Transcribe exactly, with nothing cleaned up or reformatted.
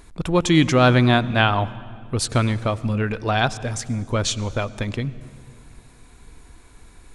But what are you driving at now? Raskolnikov muttered at last, asking the question without thinking.